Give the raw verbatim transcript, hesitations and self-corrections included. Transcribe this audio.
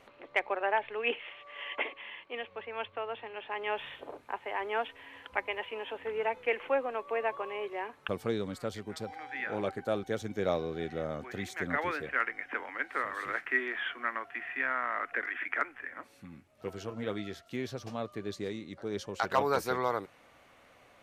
te acordarás, Luis, y nos pusimos todos en los años, hace años, para que así no sucediera, que el fuego no pueda con ella. Alfredo, ¿me estás escuchando? Buenos días. Hola, ¿qué tal? ¿Te has enterado de la pues triste noticia? Me acabo noticia? de enterar en este momento, la verdad es que es una noticia terrificante, ¿no? Hmm. Profesor Miravilles, ¿quieres asomarte desde ahí y puedes observar? Acabo de hacerlo ahora mismo.